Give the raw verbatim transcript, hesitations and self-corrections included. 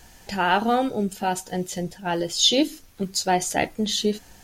Der Altarraum umfasst ein zentrales Schiff und zwei Seitenschiffe.